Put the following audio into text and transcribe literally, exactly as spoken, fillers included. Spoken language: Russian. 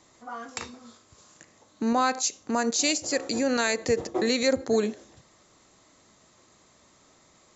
матч манчестер юнайтед ливерпуль